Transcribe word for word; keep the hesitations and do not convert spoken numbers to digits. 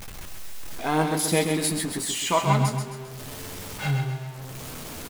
And let's take a listen to this short one.